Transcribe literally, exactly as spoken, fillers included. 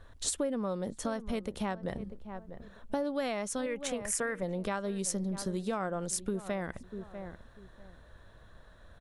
Just wait a moment till I've paid the cabman. By the way, I saw your chink servant and gather you sent him to the yard on a spoof errand.